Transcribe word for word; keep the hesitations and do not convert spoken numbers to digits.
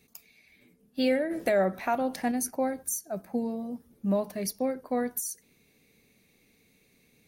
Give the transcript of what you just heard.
Here there are paddle tennis courts, a pool, multi-sport courts